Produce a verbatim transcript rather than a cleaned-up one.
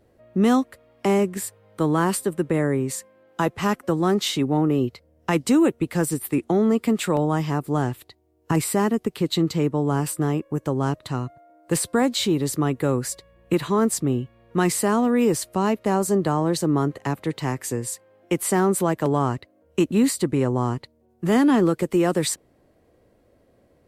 Milk, eggs, the last of the berries. I pack the lunch she won't eat. I do it because it's the only control I have left. I sat at the kitchen table last night with the laptop. The spreadsheet is my ghost. It haunts me. My salary is five thousand dollars a month after taxes. It sounds like a lot. It used to be a lot. Then I look at the other side.